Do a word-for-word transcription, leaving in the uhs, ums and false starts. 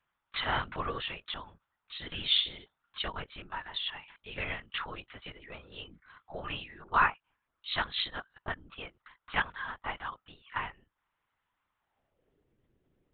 沉不入水中，直立时就会浸满了水。一个人出于自己的原因，无力于外，上师的恩典将他带到彼岸。